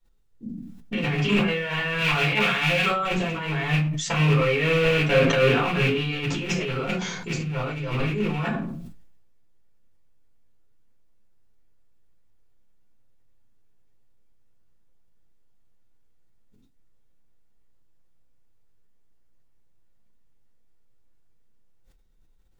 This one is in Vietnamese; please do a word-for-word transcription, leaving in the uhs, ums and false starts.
Cái thằng chuyến bay là hồi nãy mà nó ở sân bay mà xong rồi ờ, từ từ đó thì đi chuyến xe lửa đi xe lửa giờ mới biết luôn á.